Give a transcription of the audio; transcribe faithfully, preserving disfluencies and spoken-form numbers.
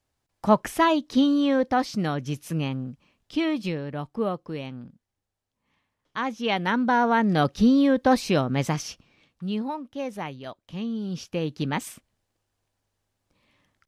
国際金融都市の実現きゅうじゅうろくおくえん。アジアナンバーワンの金融都市を目指し、日本経済を牽引していきます。